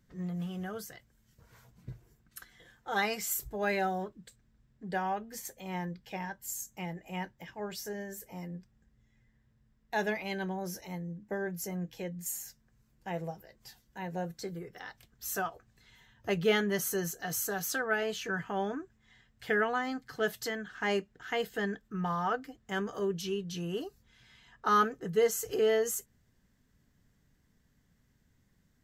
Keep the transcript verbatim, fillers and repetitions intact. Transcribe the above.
and he knows it. I spoil dogs and cats and ant horses and other animals and birds and kids. I love it. I love to do that. So, again, this is Accessorize Your Home, Caroline Clifton hyphen Mogg, M O G G. Um, this is